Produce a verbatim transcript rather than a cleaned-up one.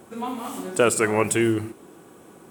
The mom. Testing one, two.